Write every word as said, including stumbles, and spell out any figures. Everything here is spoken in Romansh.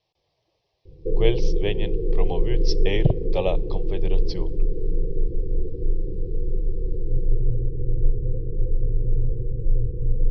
Quels vegnan promovüts eir dalla Confederaziun.